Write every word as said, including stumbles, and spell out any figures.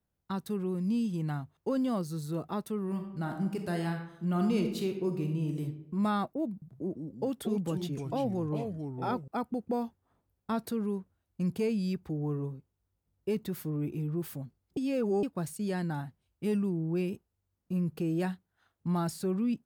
atụrụ n'ihi na onye ọzụzụ atụrụ na nkịta ya nọ na-eche oge niile. Ma otu ụbọchị ọ hụrụ akpụkpọ atụrụ nke yipụworo etufuru erufu. Ihe wee yikwasị ya n'elu uwe nke ya ma soro